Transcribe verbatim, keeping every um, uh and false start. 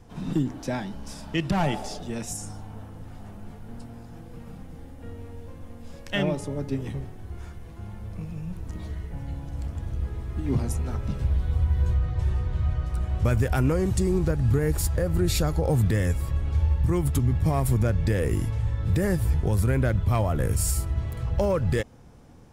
He died. He died. Yes. And I was holding him. Mm-hmm. He was nothing. But the anointing that breaks every shackle of death proved to be powerful that day. Death was rendered powerless. All death